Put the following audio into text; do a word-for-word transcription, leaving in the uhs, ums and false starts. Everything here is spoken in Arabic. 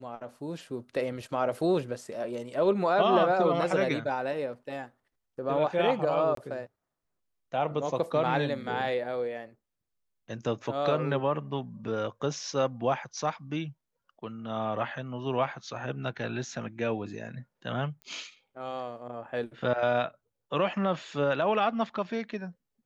ما اعرفوش وبتاع، يعني مش ما اعرفوش بس يعني اول مقابله اه بقى بتبقى والناس غريبه محرجة، عليا وبتاع، تبقى تبقى فيها محرجه. احراج اه وكده. انت عارف فالموقف بتفكرني معلم ب... معايا قوي يعني. انت اه بتفكرني اقول. برضو بقصة بواحد صاحبي. كنا رايحين نزور واحد صاحبنا كان لسه متجوز يعني، تمام. اه اه حلو. فروحنا في الاول قعدنا في كافيه كده،